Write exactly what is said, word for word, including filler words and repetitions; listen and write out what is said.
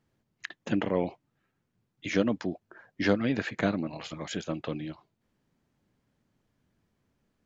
Tens raó. I jo no puc. Jo no he de ficar-me en els negocis d'Antonio.